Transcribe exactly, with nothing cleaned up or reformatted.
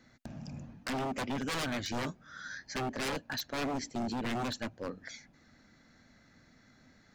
A l'interior de la regió central es poden distingir vendes de pols.